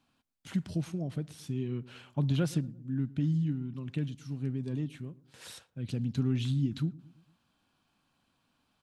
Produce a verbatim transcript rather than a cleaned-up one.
plus profond, en fait. C'est, euh, alors déjà, c'est le pays euh, dans lequel j'ai toujours rêvé d'aller, tu vois, avec la mythologie et tout.